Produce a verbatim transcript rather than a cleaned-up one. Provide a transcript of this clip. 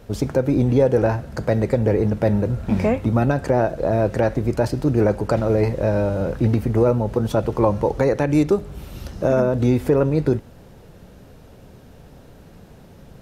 musik, tapi India adalah kependekan dari independen, okay. di mana kre, uh, kreativitas itu dilakukan oleh uh, individual maupun satu kelompok. Kayak tadi itu uh, hmm. di film itu